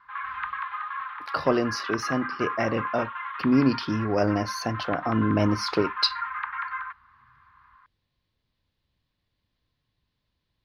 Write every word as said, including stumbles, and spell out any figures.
Collins recently added a community wellness center on Main Street.